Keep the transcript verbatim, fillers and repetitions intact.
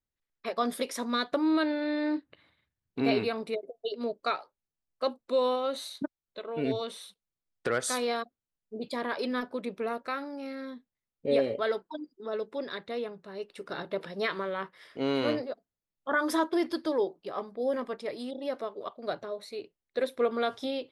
kayak konflik sama temen, kayak Hmm. yang dia cari muka ke bos, Hmm. terus Terus? kayak bicarain aku di belakangnya. Ya, Hmm. walaupun walaupun ada yang baik juga ada banyak malah. Cuman Hmm. ya, orang satu itu tuh loh, ya ampun, apa dia iri apa aku aku nggak tahu sih. Terus belum lagi